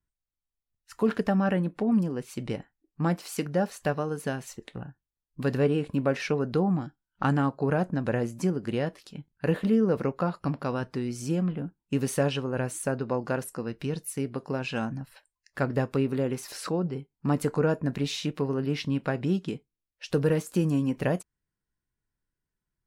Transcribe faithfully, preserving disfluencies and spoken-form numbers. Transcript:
Сколько Тамара не помнила себя, мать всегда вставала засветло. Во дворе их небольшого дома она аккуратно бороздила грядки, рыхлила в руках комковатую землю и высаживала рассаду болгарского перца и баклажанов. Когда появлялись всходы, мать аккуратно прищипывала лишние побеги, чтобы растения не тратили